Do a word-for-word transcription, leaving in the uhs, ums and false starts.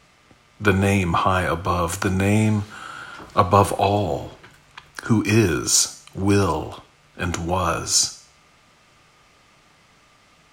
the name high above, the name above all, who is, will, and was.